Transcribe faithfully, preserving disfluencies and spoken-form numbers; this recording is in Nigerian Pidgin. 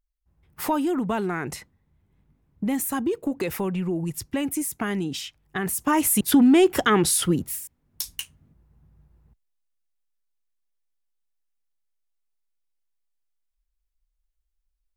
For Yoruba land, dem sabi cook efo riro with plenty Spanish and spicy to make am sweet.